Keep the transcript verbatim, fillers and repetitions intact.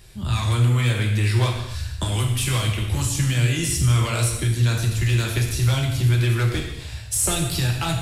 à renouer avec des joies en rupture avec le consumérisme. Voilà ce que dit l'intitulé d'un festival qui veut développer cinq